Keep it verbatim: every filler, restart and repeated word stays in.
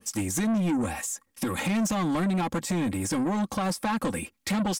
Universities in the U S Through hands-on learning opportunities and world-class faculty, Temple's